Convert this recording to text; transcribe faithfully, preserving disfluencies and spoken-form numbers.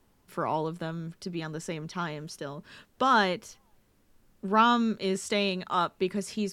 for all of them to be on the same time still. But Ram is staying up because he's